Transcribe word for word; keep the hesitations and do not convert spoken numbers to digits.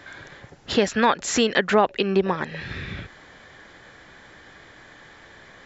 He has not seen a drop in demand.